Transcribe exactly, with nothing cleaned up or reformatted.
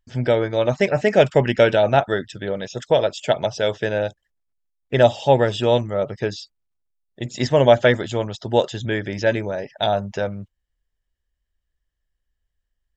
from going on. I think I think I'd probably go down that route to be honest. I'd quite like to trap myself in a in a horror genre because it's it's one of my favorite genres to watch as movies anyway. And um,